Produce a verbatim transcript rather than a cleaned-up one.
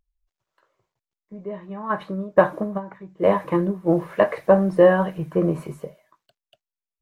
Guderian a fini par convaincre Hitler qu'un nouveau Flakpanzer était nécessaire.